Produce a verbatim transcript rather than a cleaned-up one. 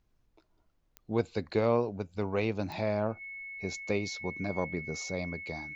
With the girl with the raven hair, his days would never be the same again.